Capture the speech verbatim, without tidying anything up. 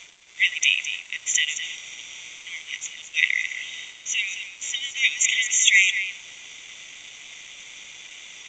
really deep instead of normally it's a little wider. So some of that was kind of straight.